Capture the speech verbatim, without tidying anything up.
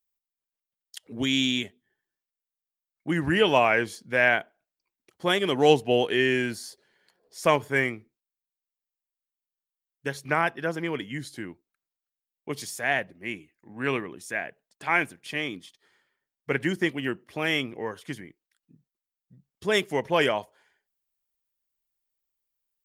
we we realize that playing in the Rose Bowl is something that's not, it doesn't mean what it used to, which is sad to me. Really, really sad. Times have changed. But I do think when you're playing, or excuse me, playing for a playoff,